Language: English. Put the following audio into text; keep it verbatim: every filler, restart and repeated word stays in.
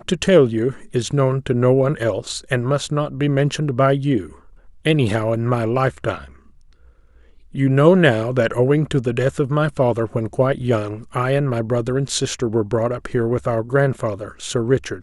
to tell you is known to no one else and must not be mentioned by you, anyhow in my lifetime. You know now that owing to the death of my father when quite young, I and my brother and sister were brought up here with our grandfather, Sir Richard.